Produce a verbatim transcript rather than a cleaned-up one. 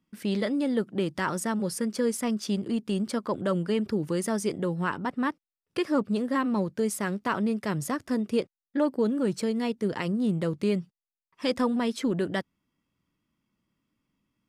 phí lẫn nhân lực để tạo ra một sân chơi xanh chín uy tín cho cộng đồng game thủ với giao diện đồ họa bắt mắt, kết hợp những gam màu tươi sáng tạo nên cảm giác thân thiện, lôi cuốn người chơi ngay từ ánh nhìn đầu tiên. Hệ thống máy chủ được đặt